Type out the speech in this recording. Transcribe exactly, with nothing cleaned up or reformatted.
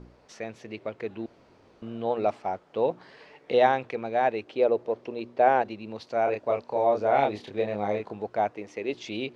senza di qualche dubbio non l'ha fatto, e anche magari chi ha l'opportunità di dimostrare qualcosa, visto che viene magari convocato in Serie C,